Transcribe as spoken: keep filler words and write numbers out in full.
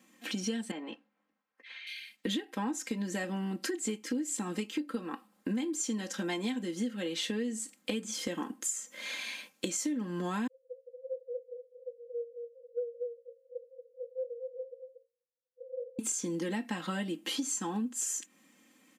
plusieurs années. Je pense que nous avons toutes et tous un vécu commun, même si notre manière de vivre les choses est différente. Et selon moi, la médecine de la parole est puissante